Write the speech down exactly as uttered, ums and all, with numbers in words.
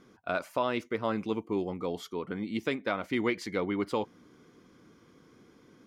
uh, five behind Liverpool on goals scored. And you think, Dan, a few weeks ago we were talking